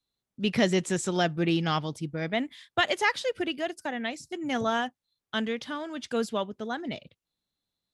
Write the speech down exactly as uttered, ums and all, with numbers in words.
because it's a celebrity novelty bourbon, but it's actually pretty good. It's got a nice vanilla undertone, which goes well with the lemonade.